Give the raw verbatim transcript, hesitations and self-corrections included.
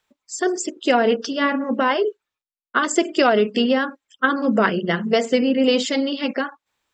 some security are mobile, ਆ security ਆ ਆ mobile ਆ ਵੈਸੇ ਵੀ relation ਨਹੀਂ ਹੈਗਾ